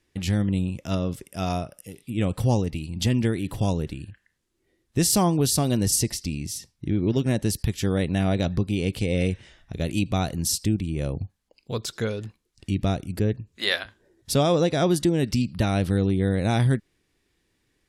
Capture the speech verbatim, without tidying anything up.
in Germany of uh, you know equality, gender equality. This song was sung in the sixties. We're looking at this picture right now. I got Boogie, a k a. I got Ebot in studio. What's good? Ebot, you good? Yeah. So I like I was doing a deep dive earlier, and I heard